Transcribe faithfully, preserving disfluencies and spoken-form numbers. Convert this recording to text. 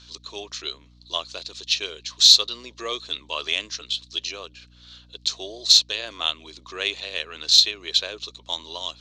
of the courtroom, like that of a church, was suddenly broken by the entrance of the judge, a tall, spare man with grey hair and a serious outlook upon life.